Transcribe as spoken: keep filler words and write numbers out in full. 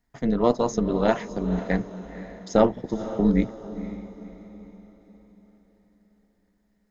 عارف إن الوقت أصلا بيتغير حسب المكان بسبب خطوط الطول دي.